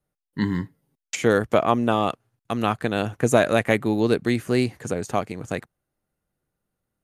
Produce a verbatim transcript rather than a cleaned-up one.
Mm-hmm. Sure, but I'm not. I'm not gonna because I like I googled it briefly because I was talking with like